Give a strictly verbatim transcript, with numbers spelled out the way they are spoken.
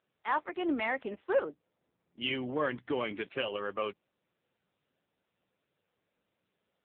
African-American food. You weren't going to tell her about